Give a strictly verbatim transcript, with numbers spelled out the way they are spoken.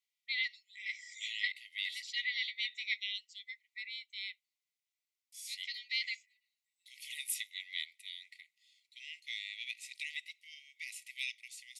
Le serie di alimenti che mangi, i miei preferiti, sì, che non vede comprensibilmente anche. Comunque vabbè, se trovi tipo, beh, se ti va la prossima